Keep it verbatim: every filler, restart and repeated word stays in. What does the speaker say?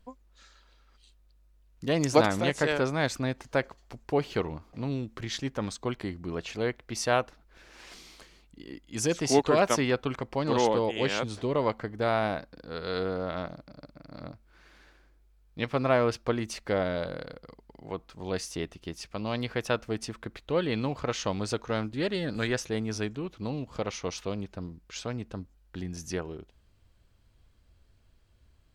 Я не Вот, знаю, мне как-то, кстати, знаешь, на это так п- похеру. Ну, пришли там, сколько их было? Человек пятьдесят. И- Из этой сколько их ситуации там? я только понял, Бро, что очень нет. здорово, когда э, э, мне понравилась политика э, вот властей такие, типа, ну они хотят войти в Капитолий, ну хорошо, мы закроем двери, но если они зайдут, ну хорошо, что они там, что они там, блин, сделают?